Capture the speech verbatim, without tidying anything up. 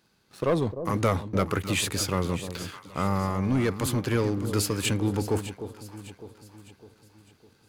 Сразу? А, да, да, практически сразу. А, ну, я посмотрел достаточно глубоко в